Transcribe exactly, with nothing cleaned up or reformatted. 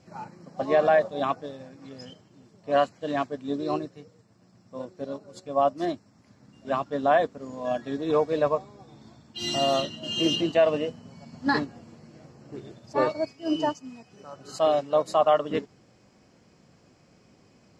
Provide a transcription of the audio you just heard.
पलिया लाए तो यहाँ पे ये केयर हॉस्पिटल यहाँ पे डिलीवरी होनी थी, तो फिर उसके बाद में यहाँ पे लाए, फिर वो डिलीवरी हो गई लगभग तीन तीन चार बजे लगभग सात आठ बजे।